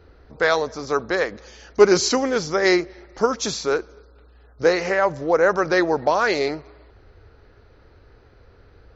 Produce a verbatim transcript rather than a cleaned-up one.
balances are big. But as soon as they purchase it, they have whatever they were buying